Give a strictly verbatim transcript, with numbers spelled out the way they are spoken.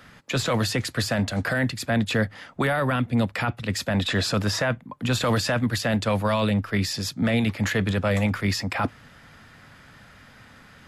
just over six percent on current expenditure. We are ramping up capital expenditure, so the sev- just over seven percent overall increase is mainly contributed by an increase in capital.